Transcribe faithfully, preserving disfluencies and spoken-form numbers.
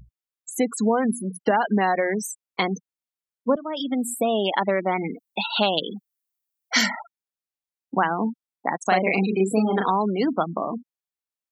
Six one, since that matters. And what do I even say other than hey? Well, that's why they're introducing an all-new Bumble.